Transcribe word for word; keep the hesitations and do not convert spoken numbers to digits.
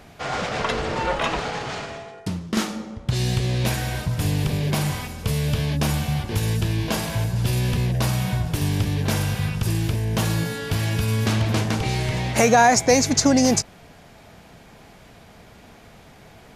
Hey guys, thanks for tuning in.